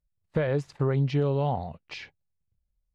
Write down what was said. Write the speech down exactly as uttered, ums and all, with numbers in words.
First pharyngeal arch.